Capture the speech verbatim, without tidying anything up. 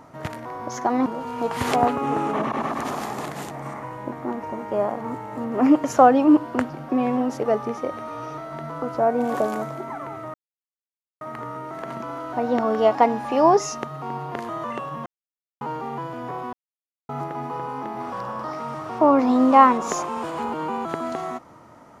इसका मैं hit tag मतलब क्या, सॉरी मेरे मुंह से गलती से उच्चारण नहीं करना था। और ये हो गया कंफ्यूज। और रेन डांस